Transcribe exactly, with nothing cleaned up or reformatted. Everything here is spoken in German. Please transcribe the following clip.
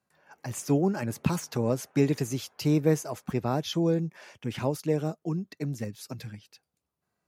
Als Sohn eines Pastors bildete sich Teves auf Privatschulen, durch Hauslehrer und im Selbstunterricht.